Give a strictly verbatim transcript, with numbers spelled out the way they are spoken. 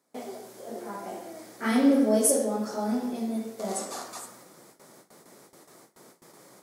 a prophet. I am the voice of one calling in the desert.